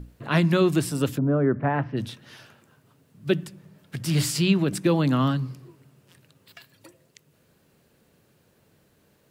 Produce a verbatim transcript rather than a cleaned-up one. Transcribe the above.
I know this is a familiar passage, but, but do you see what's going on?